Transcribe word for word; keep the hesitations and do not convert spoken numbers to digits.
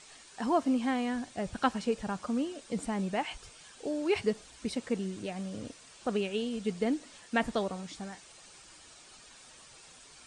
هو في النهاية الثقافة شيء تراكمي إنساني بحت ويحدث بشكل يعني طبيعي جدا مع تطور المجتمع.